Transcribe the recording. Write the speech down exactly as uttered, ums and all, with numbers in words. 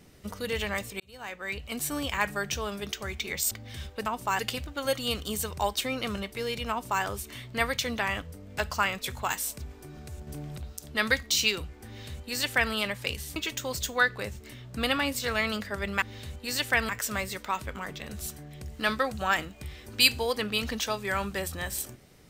included in our three D library, instantly add virtual inventory to your S C with all files, the capability and ease of altering and manipulating all files, never turn down a client's request. Number two, user-friendly interface. Major tools to work with, minimize your learning curve and user-friendly, maximize your profit margins. Number one, be bold and be in control of your own business.